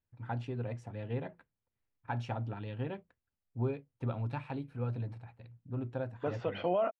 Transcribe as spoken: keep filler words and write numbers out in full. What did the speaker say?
محدش يقدر يكس عليها غيرك، محدش يعدل عليها غيرك، وتبقى متاحه ليك في الوقت اللي انت تحتاجه. دول الثلاث حاجات. بس الحوار